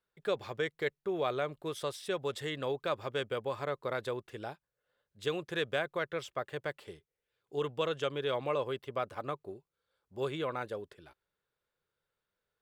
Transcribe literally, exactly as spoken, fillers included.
କ ଭାବେ କେଟ୍ଟୁୱାଲାମ୍‌କୁ ଶସ୍ୟ ବୋଝେଇ ନୌକା ଭାବେ ବ୍ୟବହାର କରାଯାଉଥିଲା, ଯେଉଁଥିରେ ବ୍ୟାକ୍‌ୱାଟର୍ସ ପାଖେ ପାଖେ ଉର୍ବର ଜମିରେ ଅମଳ ହୋଇଥିବା ଧାନକୁ ବୋହି ଅଣାଯାଉଥିଲା ।